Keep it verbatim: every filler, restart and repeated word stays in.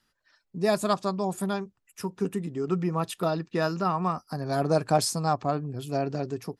Diğer taraftan da Hoffenheim çok kötü gidiyordu. Bir maç galip geldi ama hani Werder karşısında ne yapar bilmiyoruz. Werder de çok